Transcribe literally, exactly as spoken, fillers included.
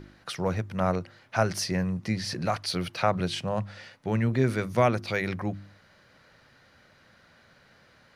Rohypnol, Halcion, these lots of tablets, you know. But when you give a volatile group